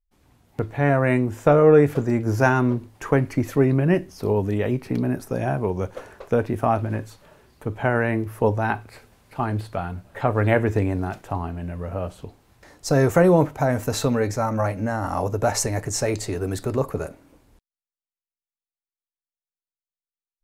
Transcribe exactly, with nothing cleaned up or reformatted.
Preparing thoroughly for the exam twenty-three minutes, or the eighty minutes they have, or the thirty-five minutes, preparing for that time span, covering everything in that time in a rehearsal. So for anyone preparing for the summer exam right now, the best thing I could say to them is good luck with it.